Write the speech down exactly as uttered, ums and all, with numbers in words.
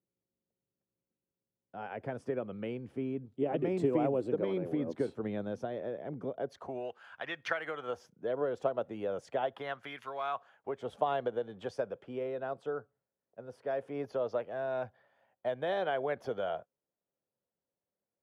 I, I kind of stayed on the main feed. Yeah, the I did too. Feed, I wasn't the going The main feed's else. good for me on this. I, I, I'm gl- That's cool. I did try to go to the, everybody was talking about the uh, Skycam feed for a while, which was fine, but then it just had the P A announcer and the Sky feed, so I was like, uh. And then I went to the